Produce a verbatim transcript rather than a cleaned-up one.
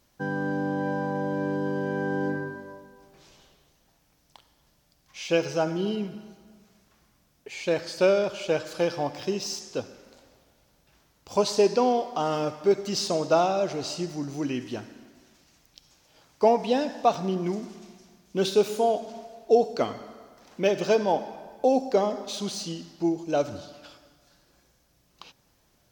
Chers amis, chères sœurs, chers frères en Christ, procédons à un petit sondage si vous le voulez bien. Combien parmi nous ne se font aucun, mais vraiment aucun souci pour l'avenir?